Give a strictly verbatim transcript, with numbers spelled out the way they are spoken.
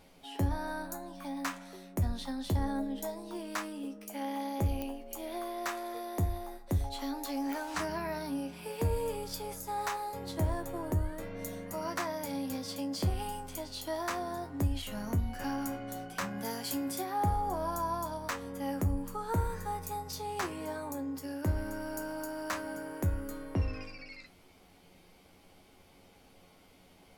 双眼让想象任意改变，场景两个人一起散着步，我的脸也轻轻贴着你胸口，听到心跳我在乎我和天气一样温度。